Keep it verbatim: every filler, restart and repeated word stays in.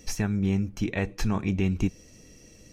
questi ambienti etno-identitari.